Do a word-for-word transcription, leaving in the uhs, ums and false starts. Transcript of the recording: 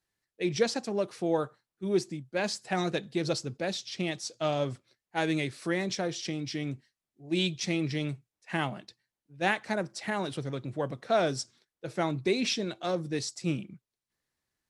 They just have to look for who is the best talent that gives us the best chance of having a franchise-changing, league-changing talent. That kind of talent is what they're looking for, because the foundation of this team